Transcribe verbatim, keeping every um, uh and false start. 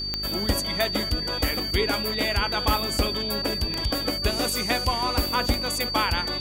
O whisky Red Bull, quero ver a mulherada balançando o bumbum. Dança e rebola, agita sem parar.